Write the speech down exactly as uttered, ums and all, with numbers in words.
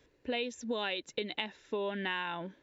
Place white in f four now.